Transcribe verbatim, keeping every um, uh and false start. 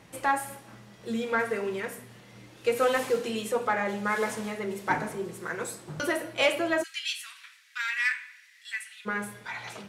Estas limas de uñas, que son las que utilizo para limar las uñas de mis patas y de mis manos. Entonces, estas las utilizo para las limas, para las limas,